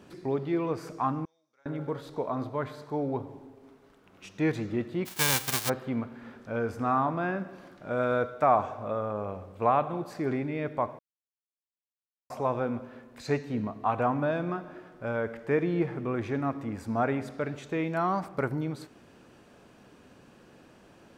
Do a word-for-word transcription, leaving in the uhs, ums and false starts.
Splodil s Annou Braniborskou-Ansbašskou čtyři děti, které prozatím známe. Ta vládnoucí linie pak Václavem třetím Adamem, který byl ženatý s Marí z Pernštejna v prvním